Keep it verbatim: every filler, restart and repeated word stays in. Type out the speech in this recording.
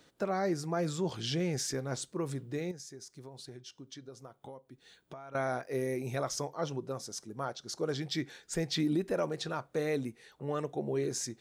traz mais urgência nas providências que vão ser discutidas na COP para, é, em relação às mudanças climáticas. Quando a gente sente literalmente na pele um ano como esse,